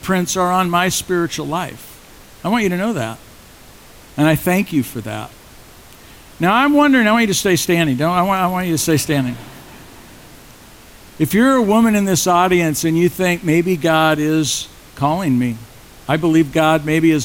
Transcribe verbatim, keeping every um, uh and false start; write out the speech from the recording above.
prints are on my spiritual life. I want you to know that. And I thank you for that. Now, I'm wondering, I want you to stay standing. Don't I want, I want you to stay standing. If you're a woman in this audience and you think maybe God is calling me, I believe God maybe is